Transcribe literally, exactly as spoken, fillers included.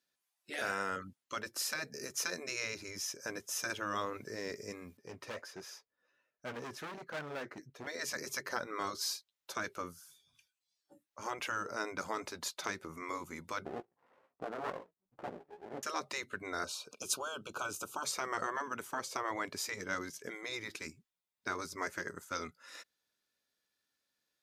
Yeah. Um, but it's set it's set in the eighties, and it's set around in in, in Texas, and it's really kind of like, to me, it's a, it's a cat and mouse type of hunter and the hunted type of movie, but it's a lot deeper than that. It's weird because the first time I, I remember the first time I went to see it, I was immediately that was my favorite film.